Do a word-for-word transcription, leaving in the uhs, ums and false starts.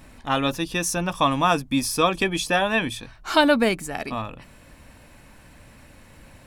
البته که سن خانوما از بیست سال که بیشتر نمیشه. حالا بگذاریم. آره.